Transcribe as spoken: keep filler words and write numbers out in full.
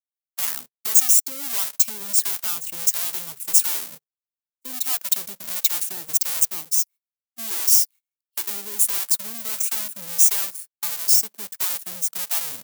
Now, does he still want two en-suite bathrooms leading off this room? The interpreter didn't reach our furthest to his boss. Yes, he always likes one bathroom for himself and a separate one for his companion.